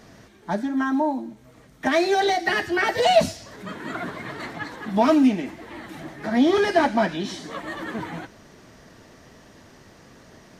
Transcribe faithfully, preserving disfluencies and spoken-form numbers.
हजुर मामु काइयोले दाँत माझिस् भन्दिने काइयोले दाँत माझिस्